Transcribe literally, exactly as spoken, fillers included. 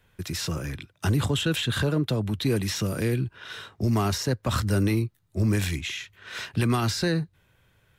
את ישראל. אני חושב שחרם תרבותי על ישראל הוא מעשה פחדני ומביש. למעשה,